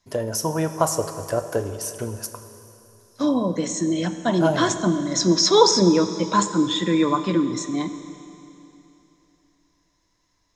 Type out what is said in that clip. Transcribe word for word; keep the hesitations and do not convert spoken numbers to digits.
みたいな、そういうパスタとかってあったりするんですか？そうですね。やっぱりね、はい、パスタもね、そのソースによってパスタの種類を分けるんですね。